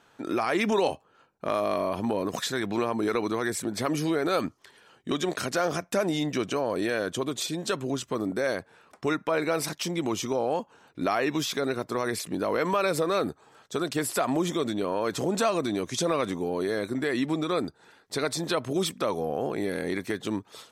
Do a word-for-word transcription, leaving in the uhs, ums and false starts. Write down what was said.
라이브로 어, 한번 확실하게 문을 한번 열어보도록 하겠습니다. 잠시 후에는 요즘 가장 핫한 이인조죠. 예, 저도 진짜 보고 싶었는데 볼빨간 사춘기 모시고 라이브 시간을 갖도록 하겠습니다. 웬만해서는 저는 게스트 안 모시거든요. 저 혼자 하거든요. 귀찮아가지고. 예, 근데 이분들은 제가 진짜 보고 싶다고, 예, 이렇게 좀